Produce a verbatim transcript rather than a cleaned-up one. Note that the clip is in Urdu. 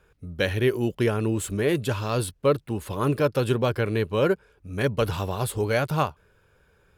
بحر اوقیانوس میں جہاز پر طوفان کا تجربہ کرنے پر میں بدحواس ہو گیا تھا!